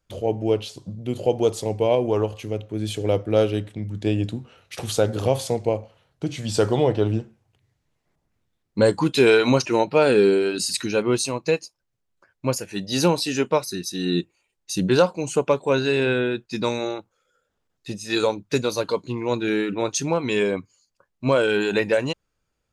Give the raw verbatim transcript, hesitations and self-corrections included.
trois boîtes, deux, trois boîtes sympas, ou alors tu vas te poser sur la plage avec une bouteille et tout. Je trouve ça grave sympa. Toi, tu vis ça comment à Calvi? Bah écoute, euh, moi je te mens pas, euh, c'est ce que j'avais aussi en tête. Moi, ça fait dix ans aussi que je pars. C'est c'est c'est bizarre qu'on ne soit pas croisés. Euh, t'es dans t'es, t'es dans peut-être dans un camping loin de loin de chez moi, mais euh, moi euh, l'année dernière.